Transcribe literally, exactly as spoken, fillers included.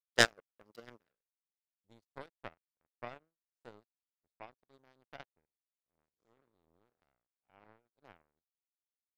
Standard from Jan. These toy trucks are fun, safe, responsibly manufactured, and earn you uh, hours and hours